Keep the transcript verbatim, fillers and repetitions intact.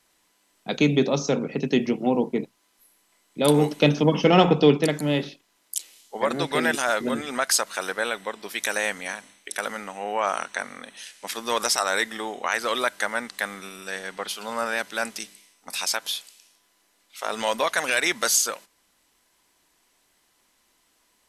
اكيد بيتاثر بحته الجمهور وكده. لو و- كان في برشلونه كنت قلت لك ماشي، كان وبرضه جون ممكن اله... جون يستخدمها. المكسب، خلي بالك برضه في كلام، يعني في كلام ان هو كان المفروض هو داس على رجله. وعايز اقول لك كمان كان ال- برشلونة ليها بلانتي ما اتحسبش، فالموضوع كان غريب. بس